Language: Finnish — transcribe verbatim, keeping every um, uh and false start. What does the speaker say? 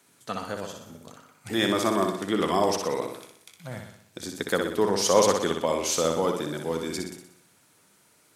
Tänä hevosen mukana. Niin, mä sanoin, että kyllä mä uskallan. Niin. Ja sitten kävin Turussa osakilpailussa ja voitin, ja voitin sitten